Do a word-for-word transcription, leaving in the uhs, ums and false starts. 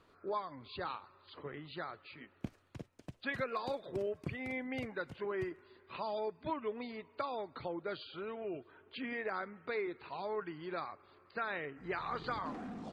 往下垂下去。这个老虎拼命地追，好不容易到口的食物居然被逃离了，在崖上